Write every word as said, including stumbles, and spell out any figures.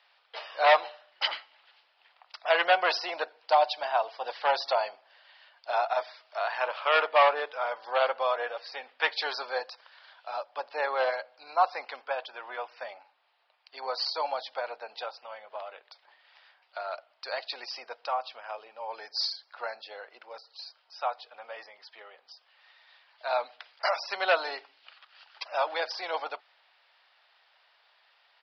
Um, I remember seeing the Taj Mahal for the first time. Uh, I've I had heard about it, I've read about it, I've seen pictures of it, uh, but they were nothing compared to the real thing. It was so much better than just knowing about it. Uh, to actually see the Taj Mahal in all its grandeur, it was such an amazing experience. Um, similarly, uh, we have seen over the